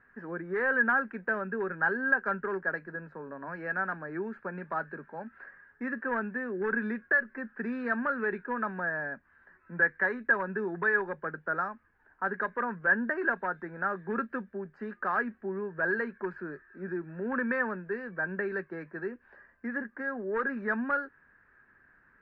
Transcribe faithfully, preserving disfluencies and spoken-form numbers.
ஒரு ஏழு நாள் கிட்ட வந்து ஒரு நல்ல கண்ட்ரோல் கிடைக்குதுன்னு சொல்லணும். ஏன்னா நம்ம யூஸ் பண்ணி பார்த்துருக்கோம். இதுக்கு வந்து ஒரு லிட்டருக்கு த்ரீ எம்எல் வரைக்கும் நம்ம இந்த கைட்டை வந்து உபயோகப்படுத்தலாம். அதுக்கப்புறம் வெண்டையில பார்த்தீங்கன்னா குருத்து பூச்சி, காய்ப்புழு, வெள்ளை கொசு இது மூணுமே வந்து வெண்டையில கேட்குது. இதற்கு ஒரு எம்எல்